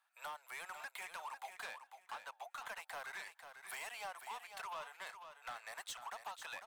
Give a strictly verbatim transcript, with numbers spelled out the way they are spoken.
நான் வேணும்னு கேட்ட ஒரு புக்க அந்த புக்கு கடைக்காரரு வேற யாருக்கோ வித்துருவாருன்னு நான் நினைச்சு கூட பார்க்கல.